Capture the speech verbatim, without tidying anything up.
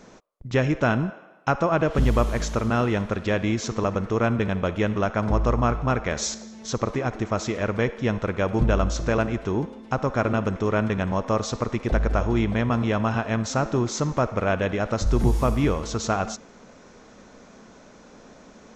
Jahitan, atau ada penyebab eksternal yang terjadi setelah benturan dengan bagian belakang motor Marc Marquez, seperti aktivasi airbag yang tergabung dalam setelan itu, atau karena benturan dengan motor seperti kita ketahui memang Yamaha M satu sempat berada di atas tubuh Fabio sesaat.